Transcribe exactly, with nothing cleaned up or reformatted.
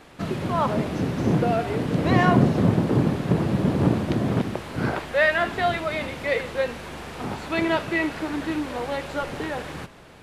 Now, man, I'll tell you what you need to get. He's been swinging up game, coming in with my legs up there.